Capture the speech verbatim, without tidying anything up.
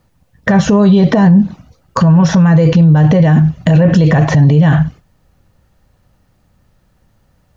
Kasu horietan, kromosomarekin batera erreplikatzen dira.